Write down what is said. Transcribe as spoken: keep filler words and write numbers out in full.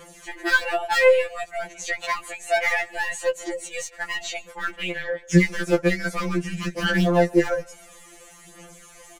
Substance use prevention coordinator. See, there's a big as I want you to get that right there.